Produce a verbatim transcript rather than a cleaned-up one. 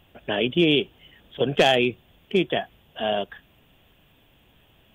ไหนที่สนใจที่จะ